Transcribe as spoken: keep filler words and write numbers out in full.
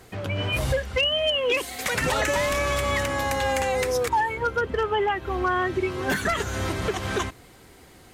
Sim! Parabéns! Ai, eu vou trabalhar com lágrimas.